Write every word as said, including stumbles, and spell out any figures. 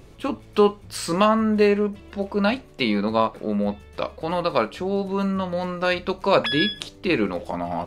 ちょっとつまんでるっぽくないっていうのが思った。このだから長文の問題とかできてるのかな。